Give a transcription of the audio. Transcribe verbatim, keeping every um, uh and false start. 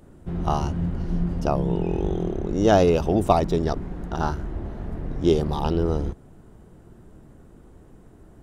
啊，就因為好快進入啊夜晚啊嘛。